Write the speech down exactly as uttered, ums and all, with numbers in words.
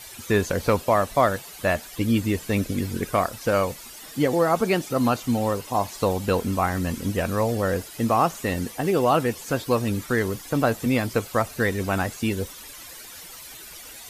are so far apart that the easiest thing to use is a car. So yeah, we're up against a much more hostile built environment in general, whereas in Boston, I think a lot of it's such low-hanging fruit. Sometimes to me, I'm so frustrated when I see this